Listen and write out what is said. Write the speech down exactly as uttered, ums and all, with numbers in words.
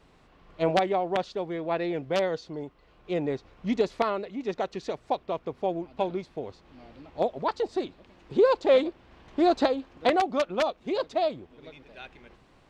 And why y'all rushed over here, why they embarrassed me in this, you just found that you just got yourself fucked off the police force. No, oh, watch and see. He'll tell you. He'll tell you. Ain't no good luck. He'll tell you. We need the document.